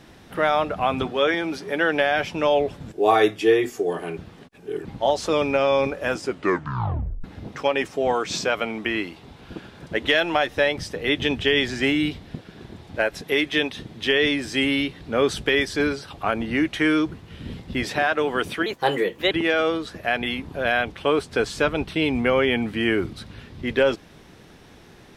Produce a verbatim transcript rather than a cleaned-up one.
Ground on the Williams International Y J four hundred, also known as the twenty-four seven B. Again, my thanks to Agent J Z. That's Agent J Z, no spaces, on YouTube. He's had over three hundred videos and he and close to seventeen million views. He does